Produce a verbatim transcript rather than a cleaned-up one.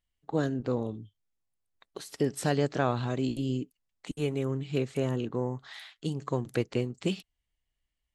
cuando usted sale a trabajar y tiene un jefe algo incompetente,